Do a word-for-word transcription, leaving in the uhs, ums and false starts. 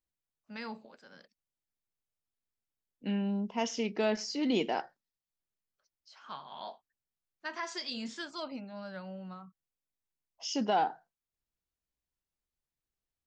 没有活着的人。嗯，它是一个虚拟的。好，那他是影视作品中的人物吗？是的。